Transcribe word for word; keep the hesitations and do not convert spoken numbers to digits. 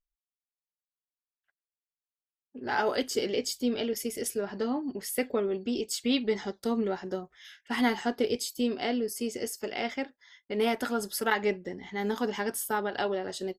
لا، هو اتش ال اتش تي ام ال وال سي اس اس لوحدهم، والسيكوال والبي اتش بي بنحطهم لوحدهم. فاحنا هنحط ال اتش تي ام ال وال سي اس اس في الاخر، لان هي هتخلص بسرعه جدا. احنا هناخد الحاجات الصعبه الاول علشان